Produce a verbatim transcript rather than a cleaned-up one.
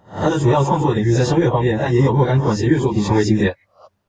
他的主要创作领域在声乐方面，但也有若干管弦乐作品成为经典。